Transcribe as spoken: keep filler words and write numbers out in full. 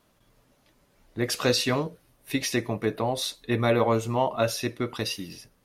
L'expression « fixe les compétences » est malheureusement assez peu précise.